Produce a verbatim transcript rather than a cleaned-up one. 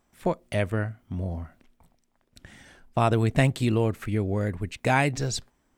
forevermore. Father, we thank you, Lord, for your word, which guides us